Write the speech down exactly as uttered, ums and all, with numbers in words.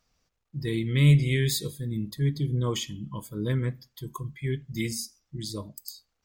They made use of an intuitive notion of a limit to compute these results.